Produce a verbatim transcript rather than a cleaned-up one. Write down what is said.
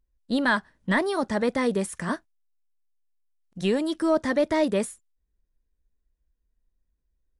今何を食べたいですか？牛肉を食べたいです。